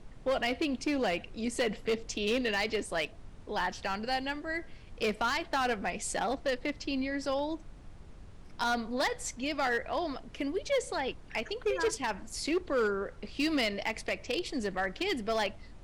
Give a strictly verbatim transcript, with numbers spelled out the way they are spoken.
Well, and I think too, like you said fifteen, and I just like latched onto that number. If I thought of myself at fifteen years old, um, let's give our, oh, can we just like, I think we yeah. just have superhuman expectations of our kids, but like,